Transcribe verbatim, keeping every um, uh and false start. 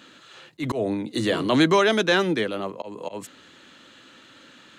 igång igen. Om vi börjar med den delen av, av, av